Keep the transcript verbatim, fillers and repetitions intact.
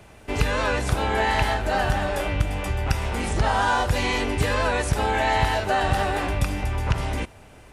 Endures forever. His love endures forever.